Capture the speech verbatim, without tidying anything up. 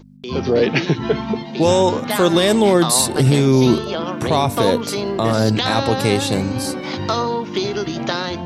That's right. Well, for landlords who profit on applications